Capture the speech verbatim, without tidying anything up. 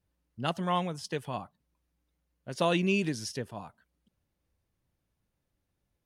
Nothing wrong with a stiff hawk. That's all you need is a stiff hawk.